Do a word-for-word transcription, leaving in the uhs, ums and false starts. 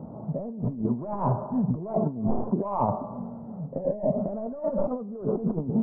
envy, wrath, gluttony, sloth. And I know what some of you are thinking.